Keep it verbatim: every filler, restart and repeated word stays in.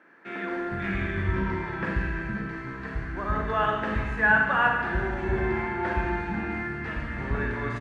Quando a luz se apagou.